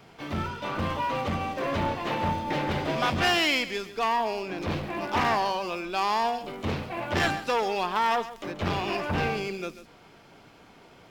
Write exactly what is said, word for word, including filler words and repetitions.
My baby's gone and all alone. This old house that don't seem to